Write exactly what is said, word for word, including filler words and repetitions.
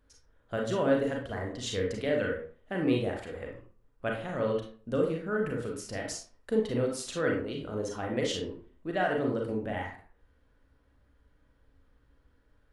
a joy they had planned to share together, and made after him. But Harold, though he heard her footsteps, continued sternly on his high mission, without even looking back.